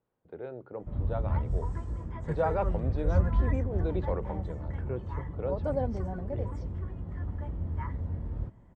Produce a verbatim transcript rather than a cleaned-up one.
들은 그런 부자가 아니고 부자가 검증한 피비분들이 저를 검증한. 그렇죠. 그런 어떤 사람들이 사는 게 됐지.